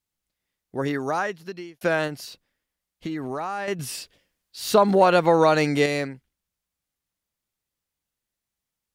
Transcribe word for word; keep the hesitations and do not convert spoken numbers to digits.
where he rides the defense, he rides somewhat of a running game.